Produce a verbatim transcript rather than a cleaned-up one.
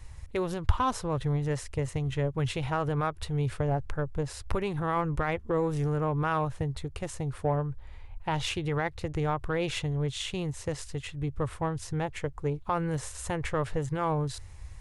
It was impossible to resist kissing Jip when she held him up to me for that purpose, putting her own bright rosy little mouth into kissing form as she directed the operation, which she insisted should be performed symmetrically on the center of his nose.